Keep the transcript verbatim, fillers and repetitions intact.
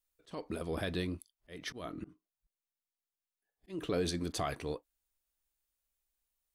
Top level heading H one. Enclosing the title